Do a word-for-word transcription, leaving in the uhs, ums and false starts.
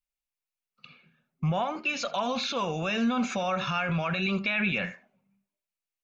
Monk is also well known for her modelling career.